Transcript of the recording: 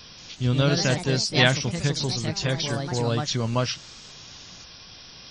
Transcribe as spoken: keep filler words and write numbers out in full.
You'll notice that this, the actual pixels of the texture correlate to a much